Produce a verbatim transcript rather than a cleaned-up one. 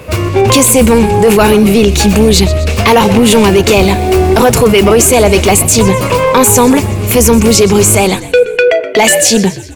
Que c'est bon de voir une ville qui bouge. Alors bougeons avec elle. Retrouvez Bruxelles avec la S T I B. Ensemble, faisons bouger Bruxelles. La S T I B.